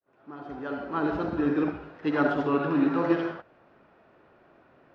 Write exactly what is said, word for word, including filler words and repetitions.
maa ngi sant yàlla maa ngi sant di leen gërëm te ñaan suuf loolu dafa ñu tawfiq